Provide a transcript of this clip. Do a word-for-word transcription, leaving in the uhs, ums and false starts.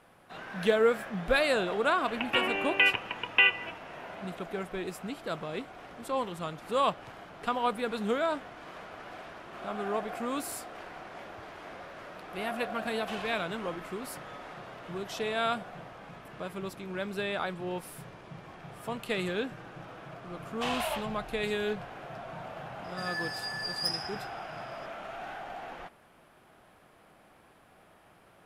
Gareth Bale, oder? Habe ich mich da verguckt? Ich glaube, Gareth Bale ist nicht dabei. Ist auch interessant. So, Kamera wieder ein bisschen höher. Da haben wir Robbie Cruz. Wäre vielleicht mal Kandidat für Werder, ne? Robbie Cruz. Wilkshire. Ballverlust gegen Ramsey. Einwurf von Cahill. Über Cruz. Nochmal Cahill. Na gut, das war nicht gut.